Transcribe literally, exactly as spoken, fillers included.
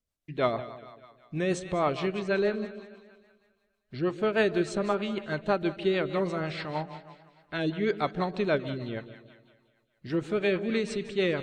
Judas, n'est-ce pas Jérusalem? Je ferai de Samarie un tas de pierres dans un champ, un lieu à planter la vigne. Je ferai rouler ces pierres